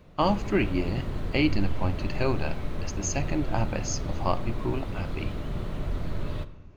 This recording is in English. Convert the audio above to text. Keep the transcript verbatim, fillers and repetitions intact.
After a year, Aidan appointed Hilda as the second abbess of Hartlepool Abbey.